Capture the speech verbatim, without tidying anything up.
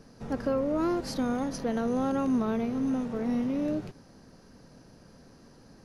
Like a rock star, spend a lot of money on my brand new